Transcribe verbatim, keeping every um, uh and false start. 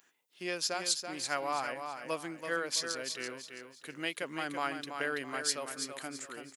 He has asked me how I, loving Paris as I do, could make up my mind to bury myself in the country,